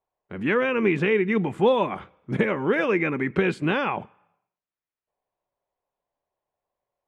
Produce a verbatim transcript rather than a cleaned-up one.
If your enemies hated you before, they're really gonna be pissed now.